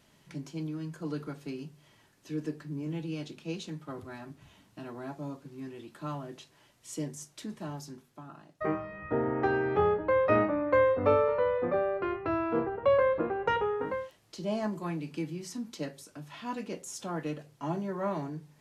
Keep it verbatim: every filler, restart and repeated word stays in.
continuing calligraphy through the community education program at Arapahoe Community College since two thousand five. Today I'm going to give you some tips of how to get started on your own